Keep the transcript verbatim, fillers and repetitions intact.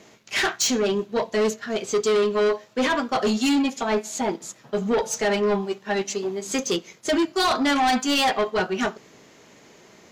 capturing what those poets are doing, or we haven't got a unified sense of what's going on with poetry in the city. So we've got no idea of, well, we have